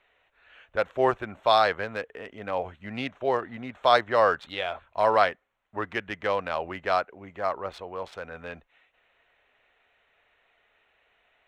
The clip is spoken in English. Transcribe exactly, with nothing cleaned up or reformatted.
That fourth and five, and the you know you need four, you need five yards. Yeah. All right, we're good to go now. We got we got Russell Wilson, and then